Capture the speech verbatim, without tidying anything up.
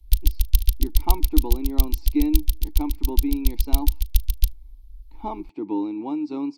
You're comfortable in your own skin. You're comfortable being yourself. Comfortable in one's own